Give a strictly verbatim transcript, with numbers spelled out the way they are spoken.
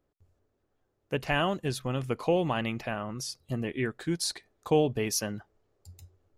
The town is one of the coal mining towns in the Irkutsk Coal Basin.